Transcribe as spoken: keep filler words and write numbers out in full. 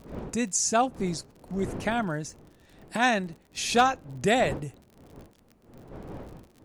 did selfies with cameras, and shot dead